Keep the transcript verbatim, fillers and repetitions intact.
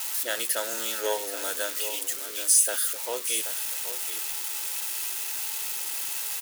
یعنی تمام این راه اومدم که اینجوری این صخره ها گیر